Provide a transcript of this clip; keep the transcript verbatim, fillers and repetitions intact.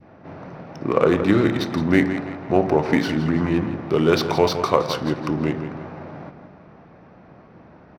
The idea is to make more profits we bring in, the less cost cuts we have to make.